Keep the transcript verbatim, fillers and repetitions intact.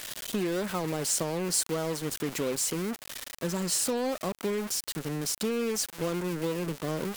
hear how my song swells with rejoicing, as I soar upwards to the mysterious wonder world above.